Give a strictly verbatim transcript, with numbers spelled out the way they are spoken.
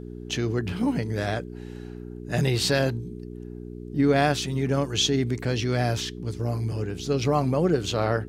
two were doing that. And he said, you ask and you don't receive because you ask with wrong motives. Those wrong motives are